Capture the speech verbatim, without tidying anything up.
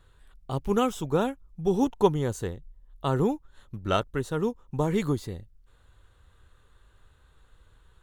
আপোনাৰ ছুগাৰ বহুত কমি আছে আৰু ব্লাড প্ৰেছাৰো বাঢ়ি গৈছে।